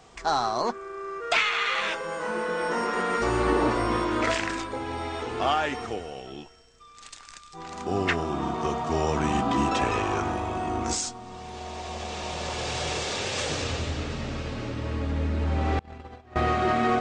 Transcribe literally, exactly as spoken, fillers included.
Cole. I call all the gory details.